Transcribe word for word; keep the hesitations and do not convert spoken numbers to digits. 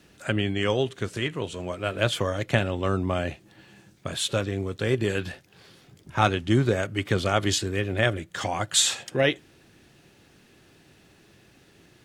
I mean, the old cathedrals and whatnot, that's where I kind of learned my, by studying what they did, how to do that, because obviously they didn't have any caulks. Right.